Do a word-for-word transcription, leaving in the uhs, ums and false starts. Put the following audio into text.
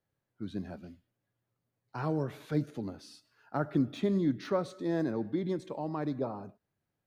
who's in heaven. Our faithfulness, our continued trust in and obedience to Almighty God